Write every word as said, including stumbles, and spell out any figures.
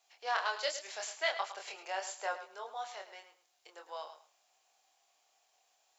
Yeah, I'll just with a snap of the fingers, there'll be no more famine in the world.